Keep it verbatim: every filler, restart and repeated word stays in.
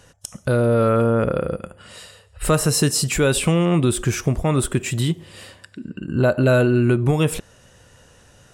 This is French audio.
Euh, face à cette situation, de ce que je comprends, de ce que tu dis, la, la, le bon réflexe,